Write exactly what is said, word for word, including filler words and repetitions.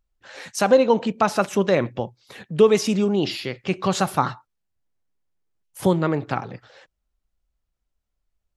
Sapere con chi passa il suo tempo, dove si riunisce, che cosa fa. Fondamentale.